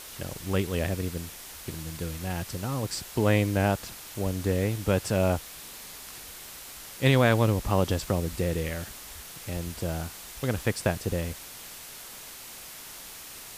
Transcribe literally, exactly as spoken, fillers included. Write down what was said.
you know, lately I haven't even even been doing that, and I'll explain that one day. But uh, anyway, I want to apologize for all the dead air, and uh, we're gonna fix that today.